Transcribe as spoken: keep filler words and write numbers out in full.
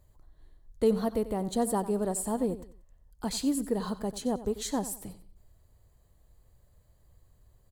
तेव्हा ते त्यांच्या जागेवर असावेत अशीच ग्राहकाची अपेक्षा असते.